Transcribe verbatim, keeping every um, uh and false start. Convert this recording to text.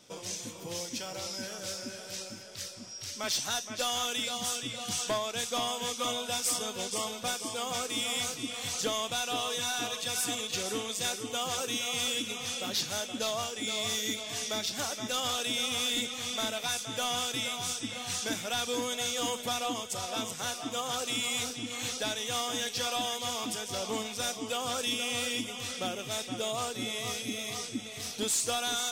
پوکرمه مشهد داری بارگاه و گل دسته و گنبد داری جا برای هر کسی که روزت داری مشهد داری مشهد داری مرقد داری مهربونی و فراتر از حد داری دریای کرامات زبون زد داری مرقد داری دوست دارم